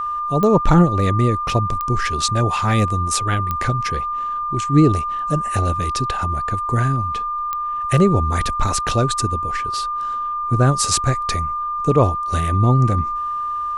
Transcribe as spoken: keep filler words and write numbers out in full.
although apparently a mere clump of bushes no higher than the surrounding country, was really an elevated hummock of ground. Anyone might have passed close to the bushes, without suspecting that aught lay among them.